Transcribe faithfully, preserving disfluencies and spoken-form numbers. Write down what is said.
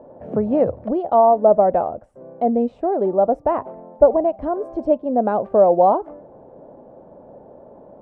for you. We all love our dogs, and they surely love us back. But when it comes to taking them out for a walk,